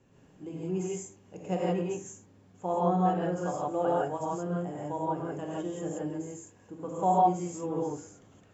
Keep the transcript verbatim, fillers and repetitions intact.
linguists, academics, former members of law enforcement, and former intelligence analysts to perform these roles.